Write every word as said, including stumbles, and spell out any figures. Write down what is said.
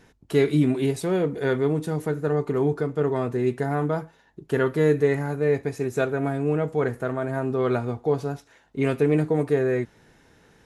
Que, y, y eso eh, veo muchas ofertas de trabajo que lo buscan, pero cuando te dedicas a ambas, creo que dejas de especializarte más en una por estar manejando las dos cosas y no terminas como que de